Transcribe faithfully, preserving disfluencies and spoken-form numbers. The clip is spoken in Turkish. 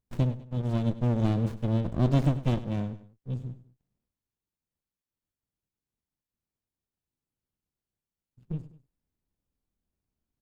Çok güzel kullanmış gibi. O da çok tatlı.